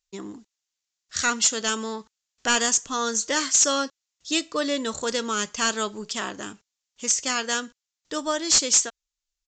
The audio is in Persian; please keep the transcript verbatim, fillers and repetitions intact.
خم شدم و بعد از پانزده سال یک گل نخود معطر را بو کردم. حس کردم دوباره شش سال